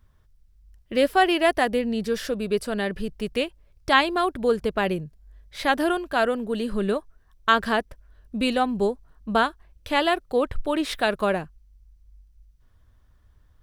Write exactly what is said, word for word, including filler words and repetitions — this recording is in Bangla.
রেফারিরা তাদের নিজস্ব বিবেচনার ভিত্তিতে টাইমআউট বলতে পারেন; সাধারণ কারণগুলি হল আঘাত, বিলম্ব বা খেলার কোর্ট পরিষ্কার করা।